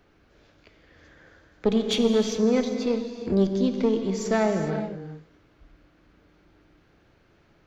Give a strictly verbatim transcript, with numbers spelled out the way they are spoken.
Причина смерти Никиты Исаева.